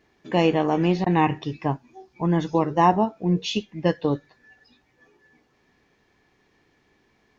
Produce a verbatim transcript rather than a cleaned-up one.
que era la més anàrquica, on es guardava un xic de tot.